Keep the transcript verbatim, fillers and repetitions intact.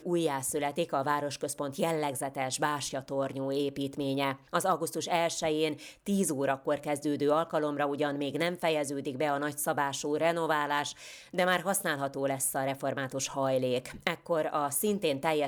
Újjászületik a városközpont jellegzetes bársyatornyú építménye. Az augusztus elsején tíz órakor kezdődő alkalomra ugyan még nem fejeződik be a nagyszabású renoválás, de már használható lesz a református hajlék. Ekkor a szintén teljes